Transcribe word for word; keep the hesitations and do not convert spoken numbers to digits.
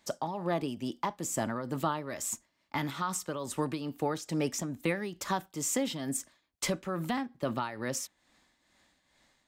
It's already the epicenter of the virus, and hospitals were being forced to make some very tough decisions to prevent the virus.